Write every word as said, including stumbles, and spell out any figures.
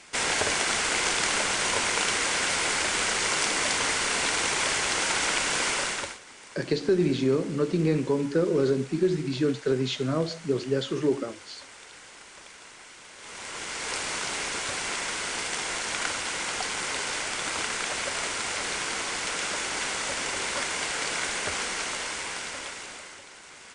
Aquesta divisió no tingué en compte les antigues divisions tradicionals i els llaços locals.